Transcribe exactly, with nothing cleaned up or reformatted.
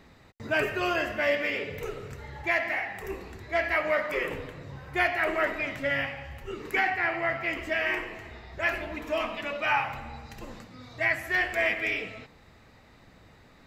Let's do this, baby. Get that. Get that working. Get that working, champ. Get that working, champ. That's what we're talking about. That's it, baby.